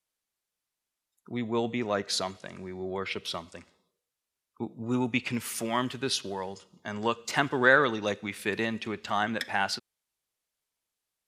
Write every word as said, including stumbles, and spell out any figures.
We will be like something. We will worship something. We will be conformed to this world and look temporarily like we fit into a time that passes.